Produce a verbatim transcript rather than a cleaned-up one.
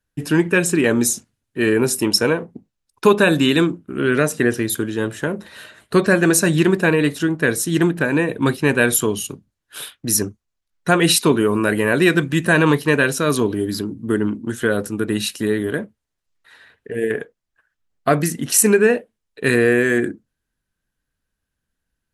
Elektronik dersleri yani biz e, nasıl diyeyim sana? Total diyelim, e, rastgele sayı söyleyeceğim şu an. Totalde mesela yirmi tane elektronik dersi, yirmi tane makine dersi olsun bizim. Tam eşit oluyor onlar genelde ya da bir tane makine dersi az oluyor bizim bölüm müfredatında değişikliğe göre. E, Abi biz ikisini de e,